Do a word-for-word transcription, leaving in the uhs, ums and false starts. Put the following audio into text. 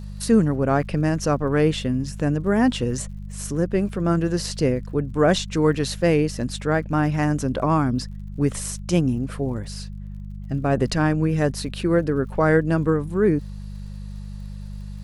Sooner would I commence operations than the branches, slipping from under the stick, would brush George's face and strike my hands and arms with stinging force. And by the time we had secured the required number of roots,